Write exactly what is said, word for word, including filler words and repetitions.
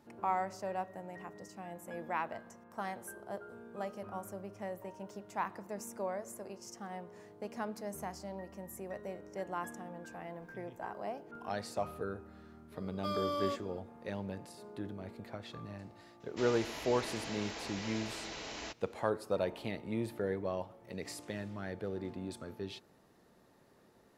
R showed up, then they'd have to try and say rabbit. Clients uh, like it also because they can keep track of their scores, so each time they come to a session we can see what they did last time and try and improve that way. I suffer from a number of visual ailments due to my concussion, and it really forces me to use the parts that I can't use very well and expand my ability to use my vision.